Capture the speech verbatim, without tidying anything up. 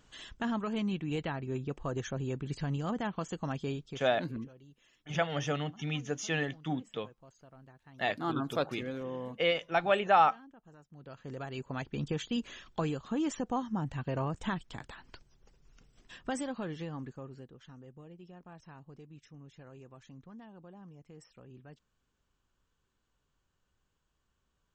به همراه نیروی دریایی پادشاهی بریتانیا درخواست کمک یک کشور تجاری. Diciamo c'è un'ottimizzazione del tutto. Ecco, no, tutto qui. Vedo... E la qualità پس از مداخله برای کمک به این کشتی، قایق‌های سپاه منطقه را ترک کردند. وزیر خارجه آمریکا روز دوشنبه بار دیگر بر تعهد بیچون و چرای واشنگتن در قبال امنیت اسرائیل و